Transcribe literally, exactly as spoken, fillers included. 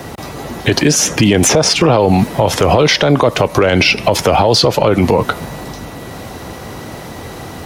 It is the ancestral home of the Holstein-Gottorp branch of the House of Oldenburg.